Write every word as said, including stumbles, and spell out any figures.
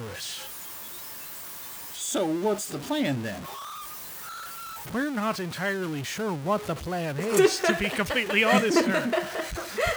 So what's the plan then? We're not entirely sure what the plan is, to be completely honest, sir.